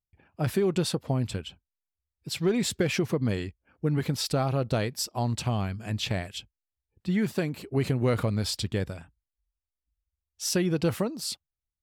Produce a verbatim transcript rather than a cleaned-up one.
I feel disappointed. It's really special for me when we can start our dates on time and chat. Do you think we can work on this together? See the difference?